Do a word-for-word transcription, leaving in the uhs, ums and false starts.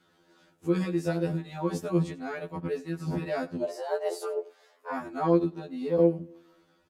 Foi realizada a reunião extraordinária com a presença dos vereadores Anderson, Arnaldo, Daniel,